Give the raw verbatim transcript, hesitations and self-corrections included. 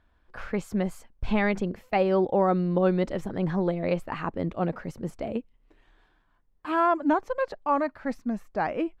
Christmas parenting fail or a moment of something hilarious that happened on a Christmas day? Um, not so much on a Christmas day,